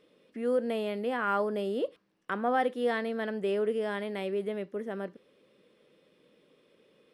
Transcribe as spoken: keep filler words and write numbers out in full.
Pure నెయ్యి అండి, ఆవు నెయ్యి. అమ్మవారికి కానీ మనం దేవుడికి కానీ నైవేద్యం ఎప్పుడు సమర్పి